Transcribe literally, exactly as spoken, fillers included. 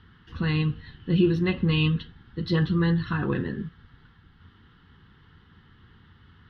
claim that he was nicknamed the Gentleman Highwayman.